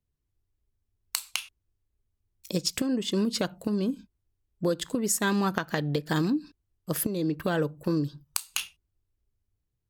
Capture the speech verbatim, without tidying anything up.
ekitundu kimu kya kkumi bw'okikubisaamu akakadde kamu ofuna emitwalo kkumi.